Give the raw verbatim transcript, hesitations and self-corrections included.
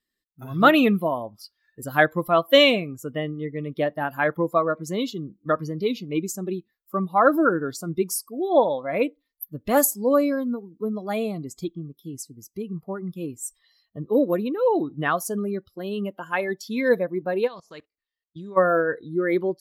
more uh-huh. money involved. It's a higher profile thing. So then you're going to get that higher profile representation, representation, maybe somebody from Harvard or some big school, right? The best lawyer in the in the land is taking the case for this big important case. And oh, what do you know? Now suddenly you're playing at the higher tier of everybody else. Like you are you're able